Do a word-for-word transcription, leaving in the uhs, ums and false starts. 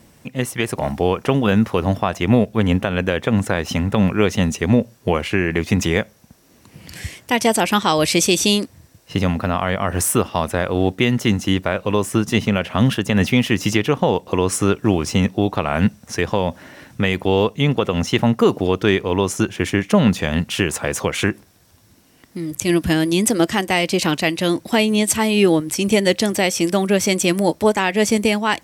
S B S 广播中文普通话节目为您带来的正在行动热线节目，我是刘俊杰。大家早上好，我是谢欣。谢谢。我们看到二月二十四号，在俄乌边境及白俄罗斯进行了长时间的军事集结之后，俄罗斯入侵乌克兰。随后，美国、英国等西方各国对俄罗斯实施重拳制裁措施。嗯，听众朋友，您怎么看待这场战争？欢迎您参与我们今天的正在行动热线节目，拨打热线电话